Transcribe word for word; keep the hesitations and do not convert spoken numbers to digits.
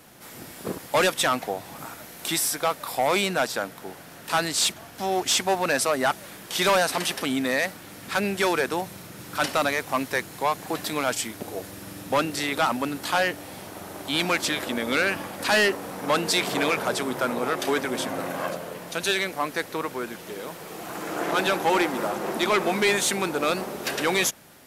어렵지 않고 기스가 거의 나지 않고 단 십 분, 십오 분에서 약 길어야 삼십 분 이내에 한겨울에도 간단하게 광택과 코팅을 할 수 있고 먼지가 안 붙는 탈 이물질 기능을 탈 먼지 기능을 가지고 있다는 것을 보여드리고 있습니다. 전체적인 광택도를 보여드릴게요. 완전 거울입니다. 이걸 못 믿으신 분들은 용인